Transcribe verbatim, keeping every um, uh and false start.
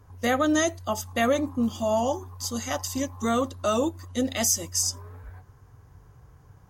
Baronet of Barrington Hall zu Hatfield Broad Oak in Essex.